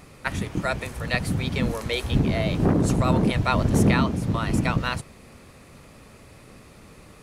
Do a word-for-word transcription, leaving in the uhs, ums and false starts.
Actually prepping for next weekend. We're making a survival camp out with the scouts. My scoutmaster